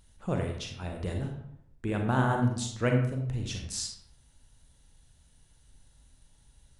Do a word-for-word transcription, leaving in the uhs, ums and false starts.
Courage, Iadilla. Be a man in strength and patience.